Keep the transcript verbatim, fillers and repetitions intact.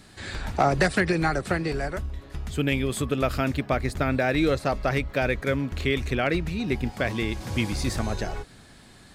Uh, definitely not a friendly letter. सुनेंगे उसदुल्ला खान की Pakistan diary और साप्ताहिक कार्यक्रम खेल खिलाड़ी भी, लेकिन पहले बीबीसी समाचार।